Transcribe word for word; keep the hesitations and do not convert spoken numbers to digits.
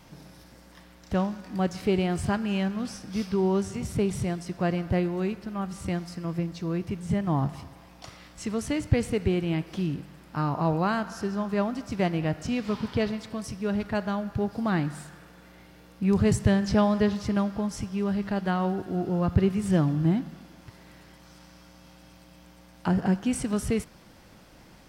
Então, uma diferença a menos de doze, seiscentos e quarenta e oito, novecentos e noventa e oito e dezenove. Se vocês perceberem aqui ao, ao lado, vocês vão ver onde tiver negativa, porque a gente conseguiu arrecadar um pouco mais. E o restante é onde a gente não conseguiu arrecadar o, o, a previsão, né? Aqui, se vocês